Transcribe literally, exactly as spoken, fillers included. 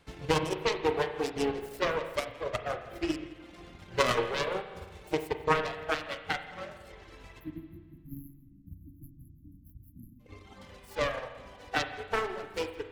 But to think of what they do is so essential to help keep the world to support our primary customers. So, as people on Facebook